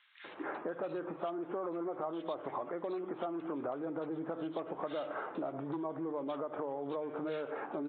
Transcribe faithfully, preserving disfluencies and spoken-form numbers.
ერთადერთი სამინისტრო რომელმაც არ მიპასუხა ეკონომიკის სამინისტრომ ძალიან დადებითად მიპასუხა და დიდი მადლობა მაგათ რომ უბრალოდ მე